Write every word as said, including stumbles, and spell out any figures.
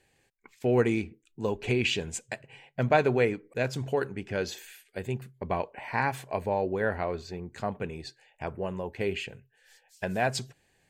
forty locations. And by the way, that's important because I think about half of all warehousing companies have one location. And that's